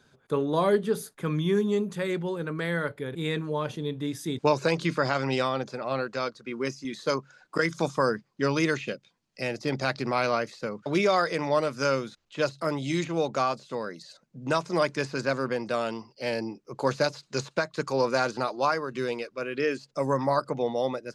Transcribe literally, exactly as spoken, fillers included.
the largest communion table in America in Washington, D C Well, thank you for having me on. It's an honor, Doug, to be with you. So grateful for your leadership, and it's impacted my life. So we are in one of those just unusual God stories. Nothing like this has ever been done. And of course, that's the spectacle of that is not why we're doing it, but it is a remarkable moment.